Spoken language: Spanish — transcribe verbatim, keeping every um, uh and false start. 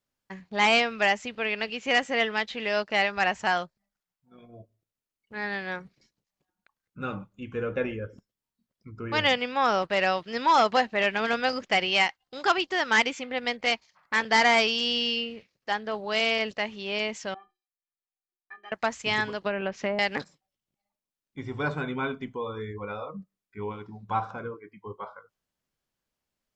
La hembra, sí, porque no quisiera ser el macho y luego quedar embarazado. No. No, no, no. No, y pero ¿qué harías en tu vida? Bueno, ni modo, pero, ni modo, pues, pero no, no me gustaría. Un cabito de mar y simplemente andar ahí dando vueltas y eso, andar ¿Y si, fu- paseando por el océano. y si fueras un animal tipo de volador? Que vuela tipo un pájaro, ¿qué tipo de pájaro?